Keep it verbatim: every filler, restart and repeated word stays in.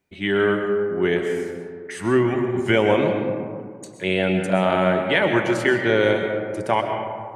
here with Drew Villan, and uh, yeah, we're just here to, to talk